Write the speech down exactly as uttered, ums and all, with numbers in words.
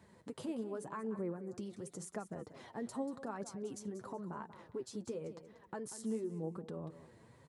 The king was angry when the deed was discovered, and told Guy to meet him in combat, which he did, and slew Morgador.